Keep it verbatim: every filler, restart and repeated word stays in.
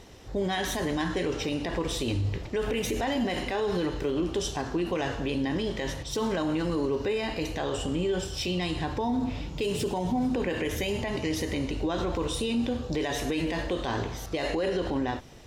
un alza de más del ochenta por ciento. Los principales mercados de los productos acuícolas vietnamitas son la Unión Europea, Estados Unidos, China y Japón, que en su conjunto representan el setenta y cuatro por ciento de las ventas totales. De acuerdo con la